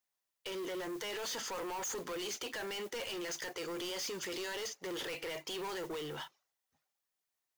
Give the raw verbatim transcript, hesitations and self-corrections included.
El delantero se formó futbolísticamente en las categorías inferiores del Recreativo de Huelva.